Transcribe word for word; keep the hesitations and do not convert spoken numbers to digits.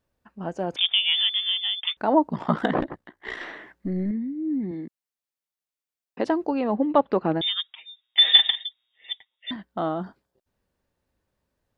맞아. 까먹어. 음. 해장국이면 혼밥도 가능. 어.